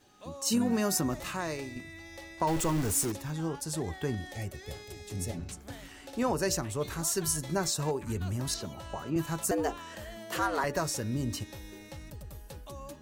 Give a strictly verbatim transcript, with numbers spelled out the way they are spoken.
几乎没有什么太包装的事。他说这是我对你爱的表达，就这样子。因为我在想说他是不是那时候也没有什么话，因为他真的他来到神面前